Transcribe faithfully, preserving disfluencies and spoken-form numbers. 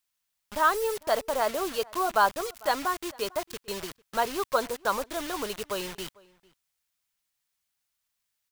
ధాన్యం సరఫరాలో ఎక్కువ భాగం సంభాజీ చేత చిక్కింది మరియు కొంత సముద్రంలో మునిగిపోయింది.